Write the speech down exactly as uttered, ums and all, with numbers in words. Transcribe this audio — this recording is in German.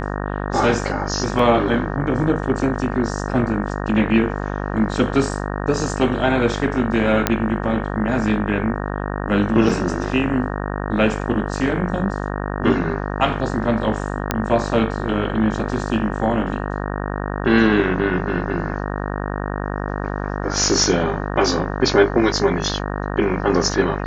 Das heißt, es war ein hundertprozentiges Content generiert. Und ich glaube, das, das ist, glaube ich, einer der Schritte, der, den wir bald mehr sehen werden, weil du mhm. das extrem leicht produzieren kannst und mhm. anpassen kannst auf was halt äh, in den Statistiken vorne liegt. Mhm. Das ist ja, also, ich meine, um jetzt mal nicht in ein anderes Thema.